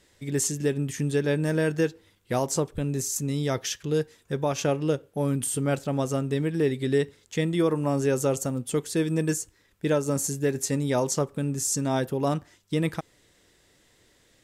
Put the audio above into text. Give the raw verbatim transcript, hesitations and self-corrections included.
ilgili sizlerin düşünceleri nelerdir? Yalı Çapkın dizisinin yakışıklı ve başarılı oyuncusu Mert Ramazan Demir ile ilgili kendi yorumlarınızı yazarsanız çok seviniriz. Birazdan sizler için Yalı Çapkın dizisine ait olan yeni